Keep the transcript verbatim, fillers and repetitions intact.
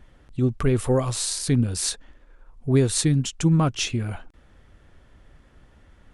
You'll pray for us sinners. We have sinned too much here.